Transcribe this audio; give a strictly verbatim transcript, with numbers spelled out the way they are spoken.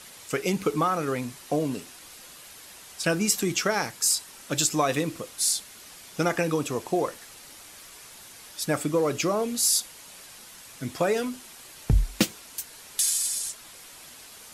for input monitoring only. So now these three tracks are just live inputs. They're not going to go into record. So now if we go to our drums and play them,